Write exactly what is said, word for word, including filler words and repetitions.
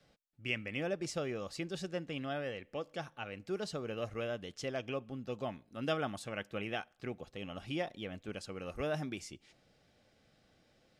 Bienvenido al episodio doscientos setenta y nueve del podcast Aventuras sobre dos ruedas de chelaglob punto com, donde hablamos sobre actualidad, trucos, tecnología y aventuras sobre dos ruedas en bici.